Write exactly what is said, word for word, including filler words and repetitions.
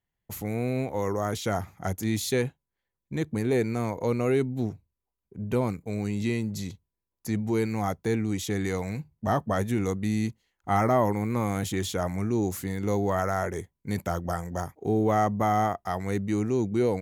fún ọ̀rọ̀ àṣà àti iṣẹ́ nípìnlẹ̀ náà ọ̀nàrẹ́bù Don Onyenji ti bu ẹnu àtẹ́ lu ìṣẹ̀lẹ̀ ọ̀hún pàápàá jùlọ bí ará ọ̀run náà ṣe ṣàmúlò òfin lọ́wọ́ ara rẹ̀ níta gbangba. Ó wáá bá àwọn ẹbí olóògbé ọ̀hún